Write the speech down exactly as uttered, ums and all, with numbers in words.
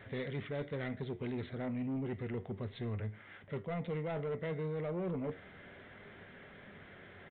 e riflettere anche su quelli che saranno i numeri per l'occupazione. Per quanto riguarda le perdite del lavoro, noi